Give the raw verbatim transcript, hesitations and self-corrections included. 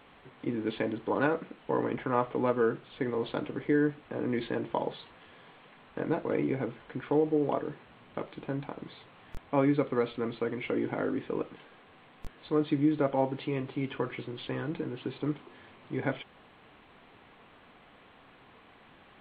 either the sand is blown out, or when you turn off the lever, signal the sand over here, and a new sand falls. And that way you have controllable water, up to ten times. I'll use up the rest of them so I can show you how I refill it. So once you've used up all the T N T, torches, and sand in the system, you have to